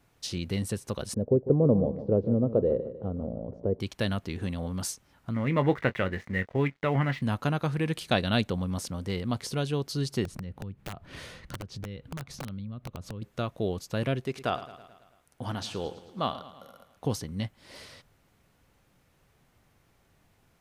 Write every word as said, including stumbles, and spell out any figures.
し伝説とかですね、こういったものもキスラジの中であの伝えていきたいなというふうに思います。あの今僕たちはですね、こういったお話なかなか触れる機会がないと思いますので、まあ、キスラジを通じてですね、こういった形で、まあ、キスの民話とかそういったこう伝えられてきたお話を、まあ、後世にね